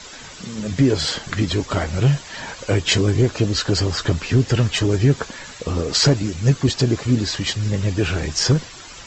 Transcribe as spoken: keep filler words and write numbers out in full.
без видеокамеры, человек, я бы сказал, с компьютером, человек солидный, пусть Олег Виллисович на меня не обижается,